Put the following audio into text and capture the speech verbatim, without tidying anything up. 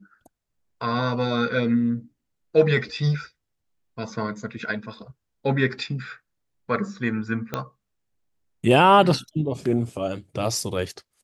Aber ähm, objektiv war es jetzt natürlich einfacher. Objektiv war das Leben simpler. Ja, das stimmt auf jeden Fall. Da hast du recht.